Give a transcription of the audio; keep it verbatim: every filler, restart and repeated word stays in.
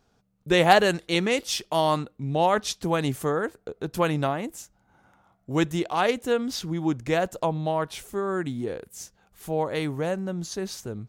they had an image on March twenty-first, uh, twenty-ninth with the items we would get on March thirtieth for a random system.